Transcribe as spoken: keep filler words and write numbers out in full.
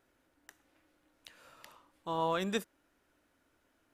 Uh, in this